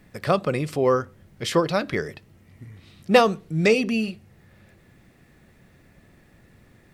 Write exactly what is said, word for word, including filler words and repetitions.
the company for a short time period. Now, maybe